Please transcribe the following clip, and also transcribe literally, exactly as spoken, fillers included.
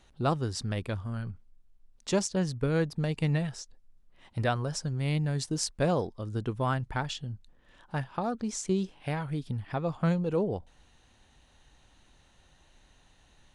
Lovers make a home, just as birds make a nest, and unless a man knows the spell of the divine passion, I hardly see how he can have a home at all.